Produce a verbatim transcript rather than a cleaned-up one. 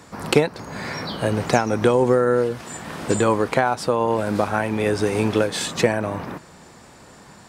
Kent and the town of Dover, the Dover Castle, and behind me is the English Channel.